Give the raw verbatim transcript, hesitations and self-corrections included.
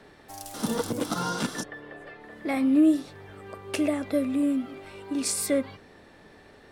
La nuit, au clair de lune, il se